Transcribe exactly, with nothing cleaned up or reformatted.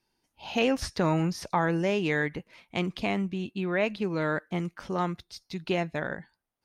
Hailstones are layered and can be irregular and clumped together.